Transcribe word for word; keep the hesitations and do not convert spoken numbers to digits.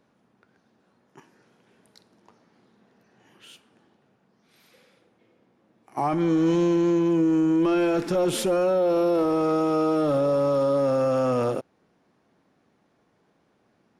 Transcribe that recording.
عَمَّ يَتَسَاءَلُونَ